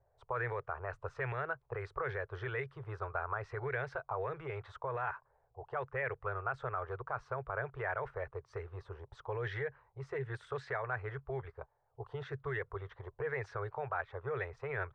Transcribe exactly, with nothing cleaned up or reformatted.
Podem votar nesta semana três projetos de lei que visam dar mais segurança ao ambiente escolar, o que altera o Plano Nacional de Educação para ampliar a oferta de serviços de psicologia e serviço social na rede pública, o que institui a política de prevenção e combate à violência em âmbito